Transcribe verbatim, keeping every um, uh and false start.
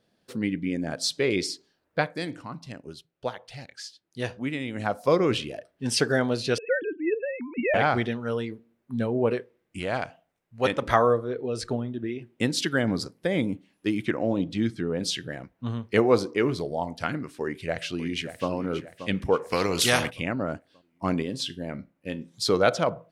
For me to be in that space, back then content was black text. Yeah. We didn't even have photos yet. Instagram was just, yeah. Like we didn't really know what it, yeah. what and the power of it was going to be. Instagram was a thing that you could only do through Instagram. Mm-hmm. It was, it was a long time before you could actually use your phone or import photos yeah. from a camera onto Instagram. And so that's how